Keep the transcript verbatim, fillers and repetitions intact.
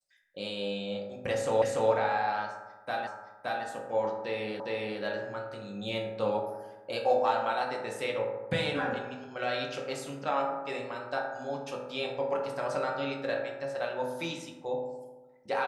eh, impresoras, darles, darles soporte, de, darles mantenimiento eh, o armarlas desde cero, pero él mismo me lo ha dicho, es un trabajo que demanda mucho tiempo porque estamos hablando de literalmente hacer algo físico, ya